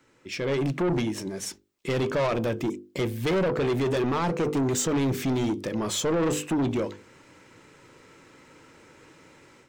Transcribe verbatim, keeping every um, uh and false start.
il tuo business. E ricordati, è vero che le vie del marketing sono infinite, ma solo lo studio